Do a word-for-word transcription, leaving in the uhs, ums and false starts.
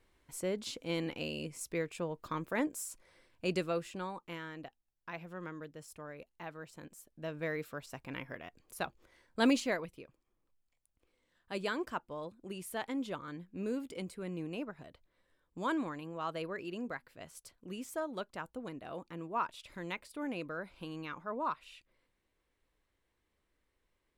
message in a spiritual conference, a devotional, and I have remembered this story ever since the very first second I heard it. So let me share it with you. A young couple, Lisa and John, moved into a new neighborhood. One morning while they were eating breakfast, Lisa looked out the window and watched her next-door neighbor hanging out her wash.